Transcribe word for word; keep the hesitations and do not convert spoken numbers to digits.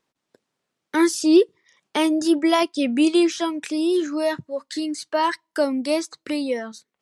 Ainsi, Andy Black et Billy Shankly jouèrent pour Kings Park comme guest players.